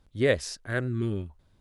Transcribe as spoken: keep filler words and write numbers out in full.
Yes, and more.